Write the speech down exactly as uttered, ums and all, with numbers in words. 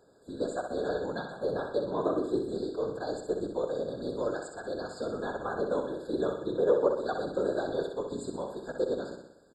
y deshacer algunas cenas del modo difícil, y contra este tipo de enemigo las cadenas son un arma de doble filo. Primero porque el aumento de daño es poquísimo, fíjate que no sé.